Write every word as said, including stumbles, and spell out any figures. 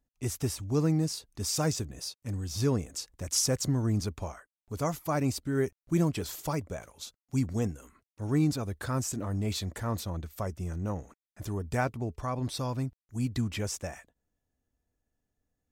It's this willingness, decisiveness, and resilience that sets Marines apart. With our fighting spirit, we don't just fight battles, we win them. Marines are the constant our nation counts on to fight the unknown. And through adaptable problem solving, we do just that.